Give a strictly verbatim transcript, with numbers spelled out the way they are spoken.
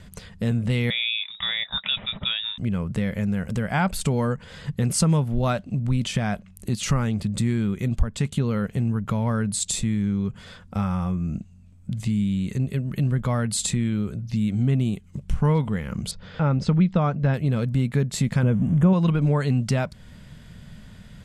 and their, you know, their and their their app store, and some of what WeChat is trying to do, in particular in regards to um, the in, in, in regards to the mini programs. Um, so we thought that, you know, it'd be good to kind of go a little bit more in depth